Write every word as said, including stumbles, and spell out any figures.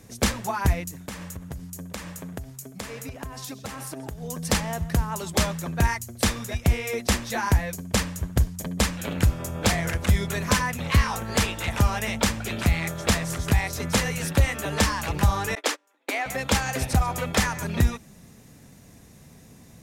is too wide. Maybe I should buy some old tab collars. Welcome back to the age of jive. Where have you been hiding out lately, honey? You can't dress and flash it till you spend a lot of money. Everybody's talking about the new